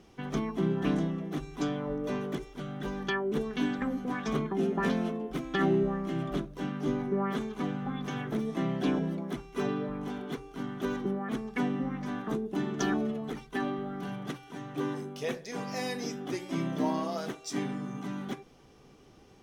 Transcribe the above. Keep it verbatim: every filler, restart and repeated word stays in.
Can do anything you want to.